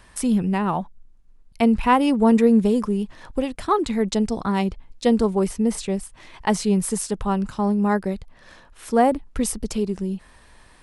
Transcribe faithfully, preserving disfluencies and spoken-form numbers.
see him now. And Patty, wondering vaguely what had come to her gentle-eyed, gentle-voiced mistress, as she insisted upon calling Margaret, fled precipitately.